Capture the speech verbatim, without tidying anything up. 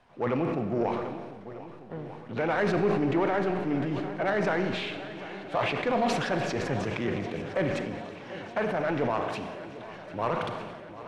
ولا اموت من الجوع؟ لا انا عايز اموت من دي ولا عايز اموت من دي، انا عايز اعيش. فعشان كده مصر خدت سياسات ذكيه جدا. قالت ايه؟ قالت انا عندي معركتين، معركه